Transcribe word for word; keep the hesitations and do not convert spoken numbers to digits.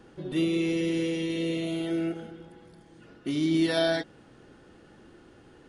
الدين إياك